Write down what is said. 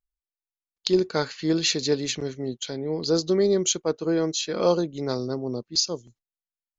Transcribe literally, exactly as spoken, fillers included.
"Kilka chwil siedzieliśmy w milczeniu, ze zdumieniem przypatrując się oryginalnemu napisowi."